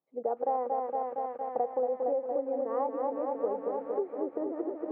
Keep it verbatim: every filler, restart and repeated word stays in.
Ligar pra, pra, pra conhecer a culinária e depois.